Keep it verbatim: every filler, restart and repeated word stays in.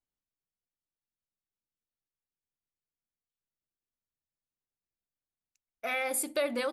É, se perdeu